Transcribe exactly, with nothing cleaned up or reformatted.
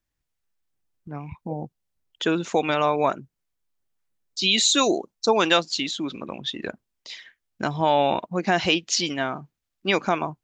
然后就是 Formula One 极速，中文叫极速什么东西的。然后会看黑镜啊，你有看吗？